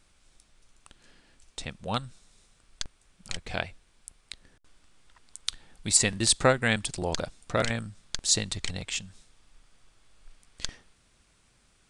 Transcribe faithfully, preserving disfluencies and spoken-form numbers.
temp one. Okay. We send this program to the logger. Program send to connection.